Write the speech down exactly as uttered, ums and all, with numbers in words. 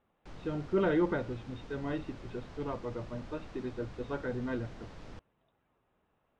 See on kõle jubedus, mis tema esituses kõlab aga fantastiliselt ja sageli naljakalt.